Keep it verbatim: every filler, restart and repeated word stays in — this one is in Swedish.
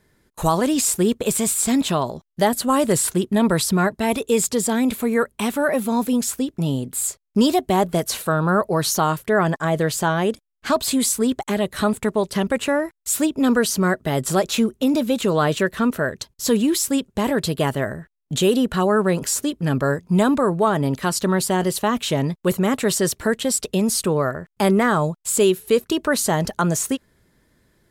Quality sleep is essential. That's why the Sleep Number Smart Bed is designed for your ever-evolving sleep needs. Need a bed that's firmer or softer on either side? Helps you sleep at a comfortable temperature? Sleep Number Smart Beds let you individualize your comfort, so you sleep better together. J D Power ranks Sleep Number number one in customer satisfaction with mattresses purchased in-store. And now, save fifty percent on the Sleep...